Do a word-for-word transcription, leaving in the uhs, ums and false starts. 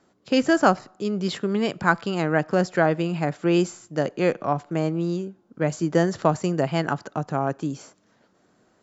cases of indiscriminate parking and reckless driving have raised the ire of many residents forcing the hand of the authorities